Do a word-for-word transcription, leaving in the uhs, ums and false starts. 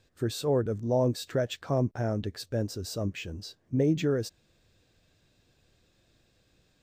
For sort of long stretch compound expense assumptions, major